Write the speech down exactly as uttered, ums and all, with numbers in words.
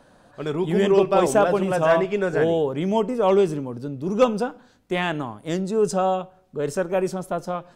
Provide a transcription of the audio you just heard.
अनि रुकुम रोल्पा पैसा पनि जाने कि नजाने हो रिमोट इज अलवेज रिमोट जुन दुर्गम छ त्यहाँ न एनजिओ छ गैर सरकारी संस्था छ